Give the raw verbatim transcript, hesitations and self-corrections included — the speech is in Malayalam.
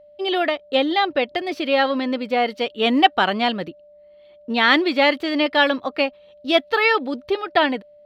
ോട് എല്ലാം പെട്ടെന്ന് ശരിയാവുമെന്ന് വിചാരിച്ച് എന്നെ പറഞ്ഞാൽ മതി. ഞാൻ വിചാരിച്ചതിനേക്കാളും ഒക്കെ എത്രയോ ബുദ്ധിമുട്ടാണിത്.